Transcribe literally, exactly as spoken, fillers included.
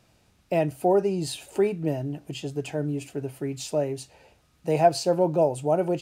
And for these freedmen, which is the term used for the freed slaves, they have several goals, one of which